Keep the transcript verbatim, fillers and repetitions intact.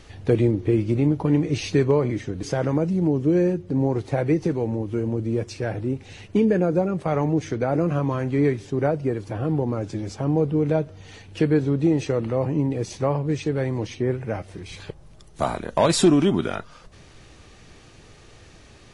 داریم پیگیری میکنیم اشتباهی شده. سلامت یه موضوع مرتبط با موضوع مدیریت شهری، این به نظرم فراموش شده. الان هماهنگی صورت گرفته هم با مجلس هم با دولت که به زودی انشالله این اصلاح بشه و این مشکل رفع بشه. بله، آقای سروری بودن.